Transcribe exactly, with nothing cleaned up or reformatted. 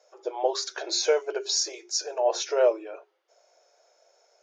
the most conservative seats in Australia.